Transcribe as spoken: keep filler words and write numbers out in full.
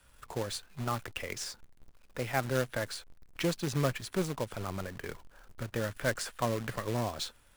Of course, not the case. They have their effects just as much as physical phenomena do, but their effects follow different laws.